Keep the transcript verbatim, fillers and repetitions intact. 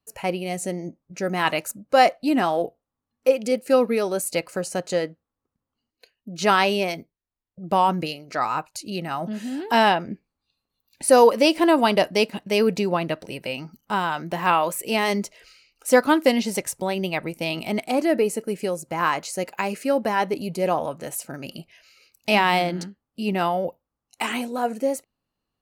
pettiness and dramatics, but, you know, it did feel realistic for such a giant bomb being dropped, you know. Mm-hmm. Um, so they kind of wind up, they they would do wind up leaving um, the house, and Sarah Khan finishes explaining everything, and Eda basically feels bad. She's like, I feel bad that you did all of this for me. And, mm-hmm. you know, and I loved this.